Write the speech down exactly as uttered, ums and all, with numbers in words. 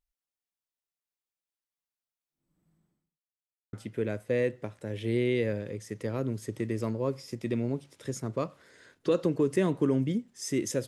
Un petit peu la fête, partager, heu, et cetera. Donc c'était des endroits qui c'était des moments qui étaient très sympas. Toi, de ton côté, en Colombie, c'est ça se